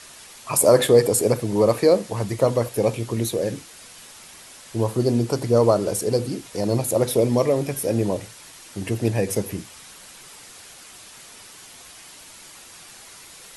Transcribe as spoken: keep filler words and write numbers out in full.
هسألك شوية أسئلة في الجغرافيا وهديك أربع اختيارات لكل سؤال. المفروض إن أنت تجاوب على الأسئلة دي، يعني أنا هسألك سؤال مرة وأنت تسألني مرة ونشوف مين هيكسب فيه.